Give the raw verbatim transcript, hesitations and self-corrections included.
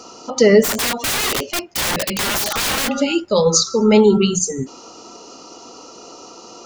Helicopters are very effective against armored vehicles for many reasons.